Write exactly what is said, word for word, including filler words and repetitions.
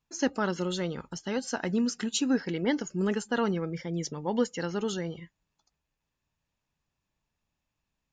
Конвенция по разоружению остается одним из ключевых элементов многостороннего механизма в области разоружения.